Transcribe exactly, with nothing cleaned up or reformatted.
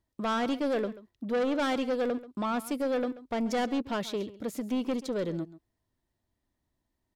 വാരികകളും ദ്വൈവാരികകളും മാസികകളും പഞ്ചാബി ഭാഷയിൽ പ്രസിദ്ധീകരിച്ചു വരുന്നു.